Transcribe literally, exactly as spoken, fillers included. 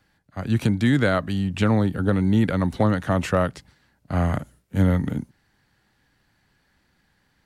uh, you can do that, but you generally are going to need an employment contract uh, in a,